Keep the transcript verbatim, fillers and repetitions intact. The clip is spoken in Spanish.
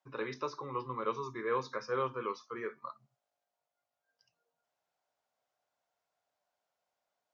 Entrevistas con los numerosos vídeos caseros de los Friedman.